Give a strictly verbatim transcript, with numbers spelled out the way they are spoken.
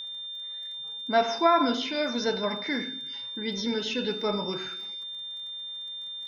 Ma foi, monsieur, vous êtes vaincu, lui dit monsieur de Pomereux.